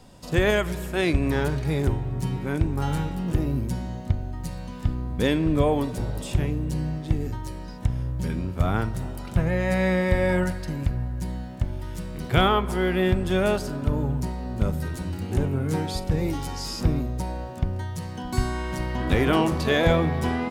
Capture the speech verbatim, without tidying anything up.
Everything I held, even my name, been going through changes, been finding clarity and comfort in just to know nothing ever stays the same. They don't tell you